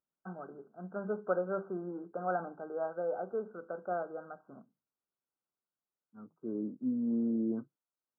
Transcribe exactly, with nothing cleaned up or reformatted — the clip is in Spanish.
a morir. Entonces, por eso sí tengo la mentalidad de hay que disfrutar cada día al máximo. Ok, y